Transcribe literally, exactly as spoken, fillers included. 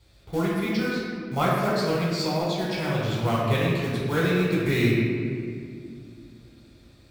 Porting features? MyFlex Learning solves your challenges around getting kids where they need to be